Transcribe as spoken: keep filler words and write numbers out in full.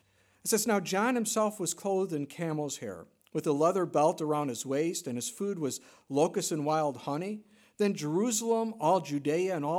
It says, now John himself was clothed in camel's hair, with a leather belt around his waist, and his food was locusts and wild honey. Then Jerusalem, all Judea, and all